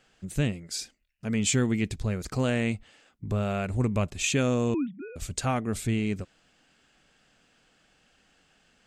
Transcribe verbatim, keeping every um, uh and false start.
things. I mean, sure, we get to play with clay, but what about the show, the photography, the